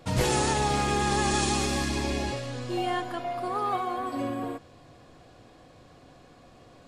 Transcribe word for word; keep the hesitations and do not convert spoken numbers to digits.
Yakap ko